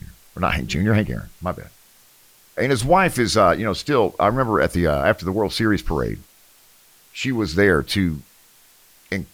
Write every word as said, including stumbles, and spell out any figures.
Or not Hank Junior, Hank Aaron. My bad. And his wife is, uh, you know, still, I remember at the uh, after the World Series parade, she was there to